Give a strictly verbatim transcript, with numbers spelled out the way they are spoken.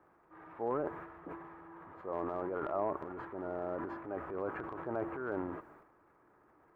for it. So now we got it out. We're just going to disconnect the electrical connector and